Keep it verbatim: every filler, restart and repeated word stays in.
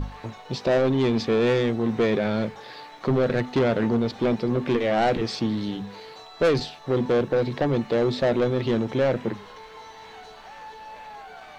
estadounidense de volver a como reactivar algunas plantas nucleares y pues volver prácticamente a usar la energía nuclear, porque